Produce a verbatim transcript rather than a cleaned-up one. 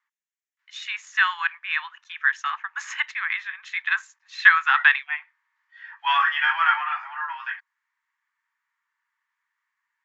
she still wouldn't be able to keep herself from the situation. She just shows up anyway. Well, you know what? I want to I want to roll a thing.